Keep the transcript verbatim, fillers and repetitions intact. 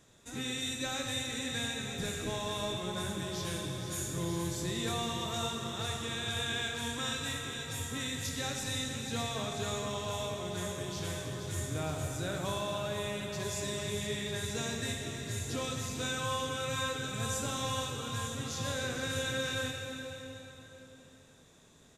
بی دلیل انتخاب نمیشه رو سیاهم اگه اومدی هیچ کس اینجا جواب نمیشه لحظه هایی که سینه زدی جز به عمرت حساب